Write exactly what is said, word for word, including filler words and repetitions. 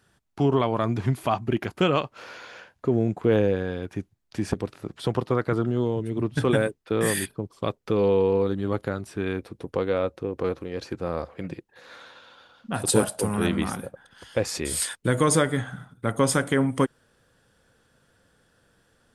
pur lavorando in fabbrica, però comunque ti, ti sei portato, sono portato a casa il mio, mio gruzzoletto, mi sono fatto le mie vacanze, tutto pagato, ho pagato l'università, quindi Ma sotto quel certo, punto non è di vista, male. eh sì, La cosa che, la cosa che un po'